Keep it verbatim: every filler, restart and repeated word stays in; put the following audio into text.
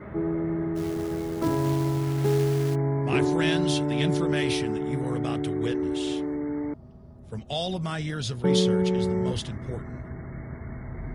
My friends, the information that you are about to witness from all of my years of research is the most important.